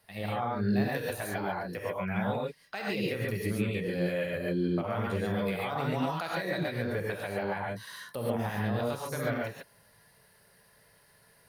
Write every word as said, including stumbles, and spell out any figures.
أيام لا نتكلم عن الاتفاق النووي، قد يتم تزويد البرامج النووية هذه مؤقتا، لكن نتكلم عن طموح نووي خاصة